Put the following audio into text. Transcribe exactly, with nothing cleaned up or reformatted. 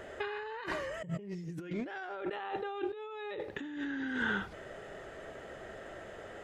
She's like, no, Dad, don't do it.